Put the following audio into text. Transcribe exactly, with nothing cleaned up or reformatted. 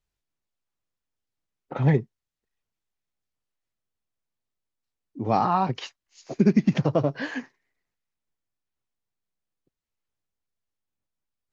はい。うわー、きついな。